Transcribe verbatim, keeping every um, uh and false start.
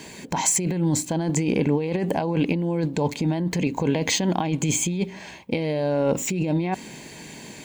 التحصيل المستندي الوارد أو ال Inward Documentary Collection I D C في جميع